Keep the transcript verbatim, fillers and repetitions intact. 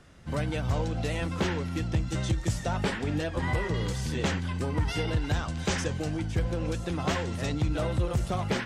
Bring your whole damn crew if you think that you can stop it. We never bullshit when we chillin' out, except when we trippin' with them hoes. And you knows what I'm talking.